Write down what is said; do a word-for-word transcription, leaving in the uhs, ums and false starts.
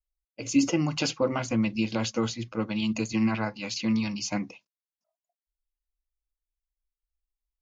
Existen muchas formas de medir las dosis provenientes de una radiación ionizante.